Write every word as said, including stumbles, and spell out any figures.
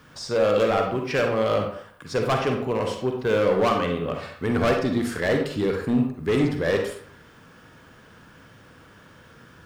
Să îl aducem, să-l facem cunoscut oamenilor. Wenn heute die Freikirchen weltweit